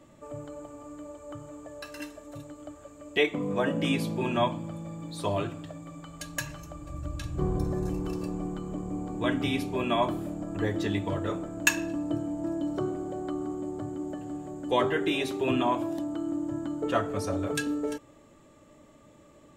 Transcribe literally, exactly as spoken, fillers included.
Take one teaspoon of salt, one teaspoon of red chili powder, quarter teaspoon of chaat masala,